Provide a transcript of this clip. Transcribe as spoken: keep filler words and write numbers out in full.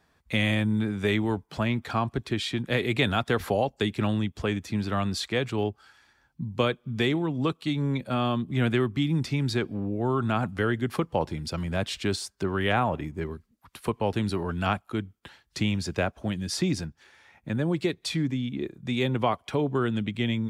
and they were playing competition. Again, not their fault. They can only play the teams that are on the schedule. But they were looking, um, you know, they were beating teams that were not very good football teams. I mean, that's just the reality. They were football teams that were not good teams at that point in the season. And then we get to the the end of October and the beginning